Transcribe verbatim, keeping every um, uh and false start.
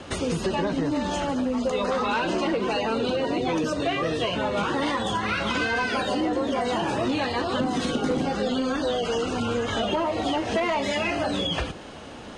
Muchas gracias.